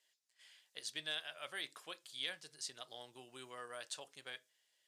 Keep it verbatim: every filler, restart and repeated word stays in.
It's been a, a very quick year, didn't seem that long ago. We were uh, talking about